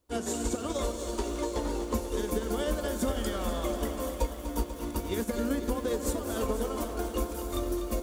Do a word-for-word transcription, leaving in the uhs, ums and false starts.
Saludos desde el Valle del Ensueño. Y es el ritmo de zona del programa.